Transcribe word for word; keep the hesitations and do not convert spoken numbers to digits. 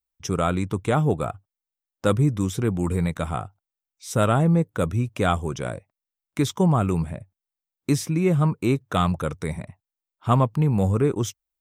चुरा ली तो क्या होगा? तभी दूसरे बूढ़े ने कहा, सराय में कभी क्या हो जाए, किसको मालूम है। इसलिए हम एक काम करते हैं, हम अपनी मोहरे उस